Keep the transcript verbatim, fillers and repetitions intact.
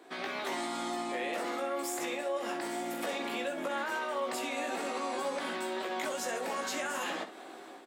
And I'm still thinking about you, 'cause I want you.